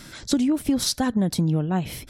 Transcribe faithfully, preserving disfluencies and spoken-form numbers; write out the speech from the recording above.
So do you feel stagnant in your life?